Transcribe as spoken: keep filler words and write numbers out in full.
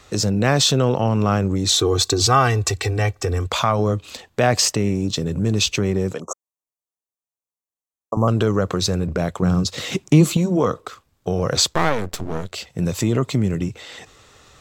is a national online resource designed to connect and empower backstage and administrative and from underrepresented backgrounds. If you work or aspire to work in the theater community,